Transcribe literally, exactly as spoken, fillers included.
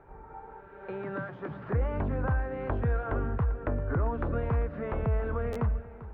И наши встречи до вечера, грустные фильмы.